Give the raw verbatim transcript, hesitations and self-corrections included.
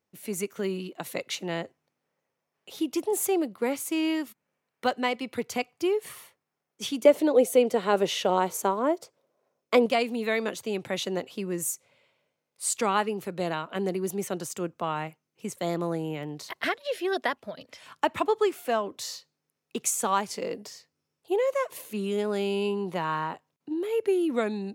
physically affectionate. He didn't seem aggressive, but maybe protective. He definitely seemed to have a shy side and gave me very much the impression that he was striving for better and that he was misunderstood by his family. And how did you feel at that point? I probably felt excited. You know that feeling that maybe rom-